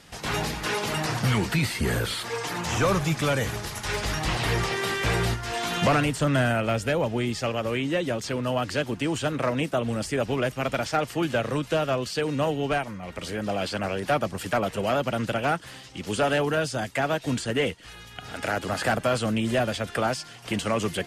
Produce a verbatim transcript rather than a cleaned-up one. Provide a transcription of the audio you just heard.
Notícies. Jordi Claret. Bona nit, són les deu. Avui Salvador Illa i el seu nou executiu s'han reunit al Monestir de Poblet per traçar el full de ruta del seu nou govern. El president de la Generalitat ha aprofitat la trobada per entregar i posar deures a cada conseller. Ha entrat unes cartes on Illa ha deixat clars quins són els objectius